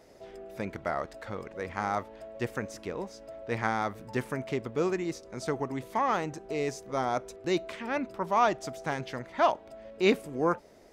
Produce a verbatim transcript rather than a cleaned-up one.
think about code. They have different skills, they have different capabilities, and so what we find is that they can provide substantial help if work